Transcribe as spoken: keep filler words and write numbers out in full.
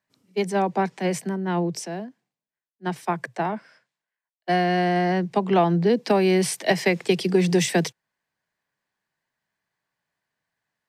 Wiedza oparta jest na nauce, na faktach. E, poglądy to jest efekt jakiegoś doświadczenia.